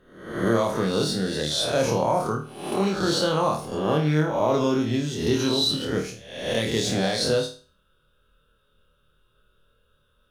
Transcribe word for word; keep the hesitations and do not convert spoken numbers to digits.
We're offering listeners a special offer, twenty percent off a one-year Automotive News digital subscription. That gets you access